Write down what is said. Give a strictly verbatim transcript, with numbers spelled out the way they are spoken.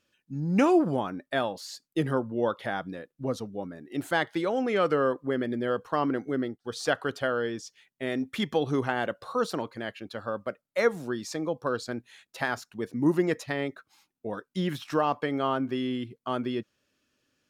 No one else in her war cabinet was a woman. In fact, the only other women, and there are prominent women, were secretaries and people who had a personal connection to her. But every single person tasked with moving a tank or eavesdropping on the on the